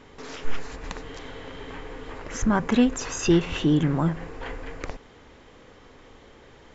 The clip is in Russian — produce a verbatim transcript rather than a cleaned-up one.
смотреть все фильмы